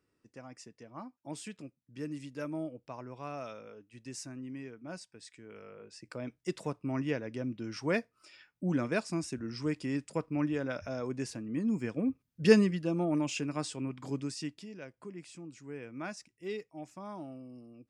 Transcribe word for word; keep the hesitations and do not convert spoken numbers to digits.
et cetera, et cetera. Ensuite, on, bien évidemment, on parlera euh, du dessin animé euh, Mass parce que euh, c'est quand même étroitement lié à la gamme de jouets, ou l'inverse, hein, c'est le jouet qui est étroitement lié à la, à, au dessin animé, nous verrons. Bien évidemment, on enchaînera sur notre gros dossier qui est la collection de jouets Mask. Et enfin, on